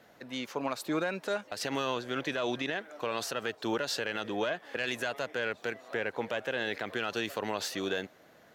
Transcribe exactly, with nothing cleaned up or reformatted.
Di Formula Student. Siamo venuti da Udine con la nostra vettura Serena due, realizzata per, per, per competere nel campionato di Formula Student.